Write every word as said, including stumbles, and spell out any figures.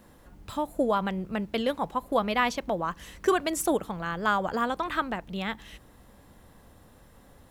พ่อครัวมันมันเป็นเรื่องของพ่อครัวไม่ได้ใช่ป่าววะคือมันเป็นสูตรของร้านเราอะร้านเราต้องทำแบบเนี้ย